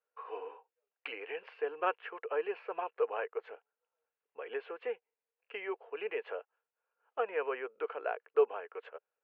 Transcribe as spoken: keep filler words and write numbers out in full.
हो, क्लियरेन्स सेलमा छुट अहिले समाप्त भएको छ। मैले सोचे कि यो खोलिनेछ, अनि अब यो दुःख लाग्दो भएको छ।